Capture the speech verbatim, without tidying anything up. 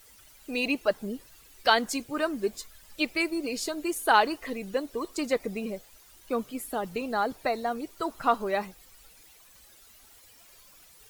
ਮੇਰੀ ਪਤਨੀ ਕਾਂਚੀਪੁਰਮ ਵਿੱਚ ਕਿਤੇ ਵੀ ਰੇਸ਼ਮ ਦੀ ਸਾੜੀ ਖ਼ਰੀਦਣ ਤੋਂ ਝਿਜਕਦੀ ਹੈ ਕਿਉਂਕਿ ਸਾਡੇ ਨਾਲ ਪਹਿਲਾਂ ਵੀ ਧੋਖਾ ਹੋਇਆ ਹੈ।